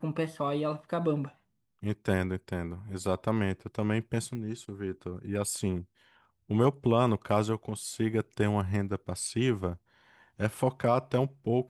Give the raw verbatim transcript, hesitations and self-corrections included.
com o pessoal e ela fica bamba. Entendo, entendo. Exatamente. Eu também penso nisso, Vitor. E assim, o meu plano, caso eu consiga ter uma renda passiva, é focar até um pouco